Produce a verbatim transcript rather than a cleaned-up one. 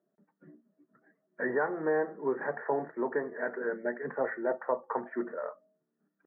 A young man with headphones looking at a Macintosh laptop computer.